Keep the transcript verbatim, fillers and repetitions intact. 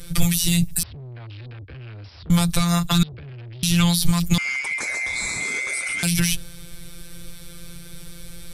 pompier. Matin, un vigilance maintenant. De